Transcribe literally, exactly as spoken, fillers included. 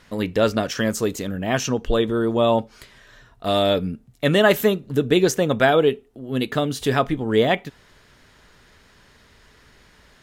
does not translate to international play very well. Um, and then I think the biggest thing about it when it comes to how people react